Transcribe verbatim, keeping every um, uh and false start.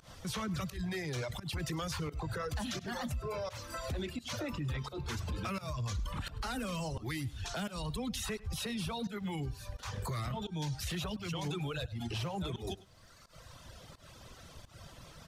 Soit de gratter le nez, et après tu mets tes mains sur le coca. Mais qu'est-ce que tu fais avec les écoutes? Alors, alors, oui. Alors, donc, c'est, c'est genre de mots. Quoi? Genre de mots. C'est genre de mots. Genre de mots, la Bible. Genre de mots.